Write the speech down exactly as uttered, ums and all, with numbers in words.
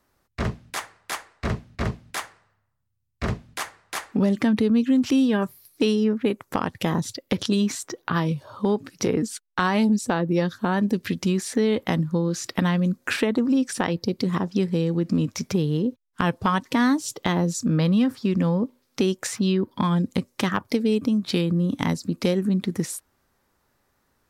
Welcome to Immigrantly, your favorite podcast. At least I hope it is. I am Sadia Khan, the producer and host, and I'm incredibly excited to have you here with me today. Our podcast, as many of you know, takes you on a captivating journey as we delve into this